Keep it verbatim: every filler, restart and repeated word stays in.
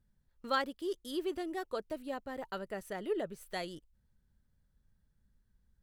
వారికి ఈ విధంగా కొత్త వ్యాపార అవకాశాలు లభిస్తాయి.